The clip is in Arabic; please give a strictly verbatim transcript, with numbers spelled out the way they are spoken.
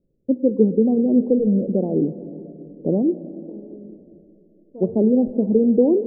نبذل جهدنا ونعمل كل اللي نقدر عليه. تمام؟ وخلينا الشهرين دول